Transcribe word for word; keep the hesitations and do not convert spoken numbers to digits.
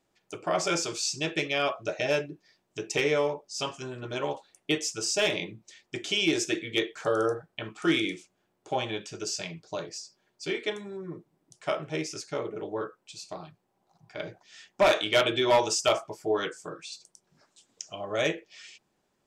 The process of snipping out the head, the tail, something in the middle, it's the same. The key is that you get cur and prev pointed to the same place. So you can cut and paste this code. It'll work just fine. Okay, but you got to do all the stuff before it first. All right.